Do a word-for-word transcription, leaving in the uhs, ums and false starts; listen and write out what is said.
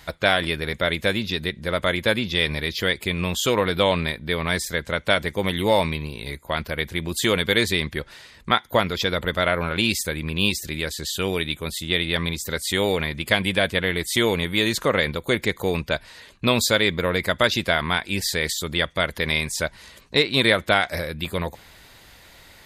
battaglie delle parità di, de, della parità di genere, cioè che non solo le donne devono essere trattate come gli uomini eh, quanto a retribuzione per esempio, ma quando c'è da preparare una lista di ministri, di assessori, di consiglieri di amministrazione, di candidati alle elezioni e via discorrendo, quel che conta non sarebbero le capacità ma il sesso di appartenenza. E in realtà eh, dicono